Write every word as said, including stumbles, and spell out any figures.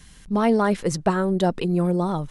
My life is bound up in your love.